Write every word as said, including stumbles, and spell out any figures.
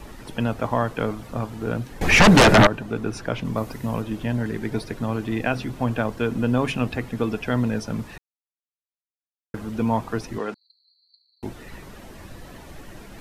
it's been at the heart of, of the should be at the heart of the discussion about technology generally, because technology, as you point out, the, the notion of technical determinism, democracy, or